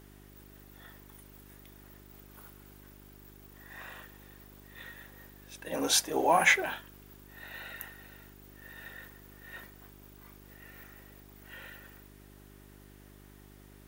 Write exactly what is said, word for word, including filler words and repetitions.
Stainless steel washer.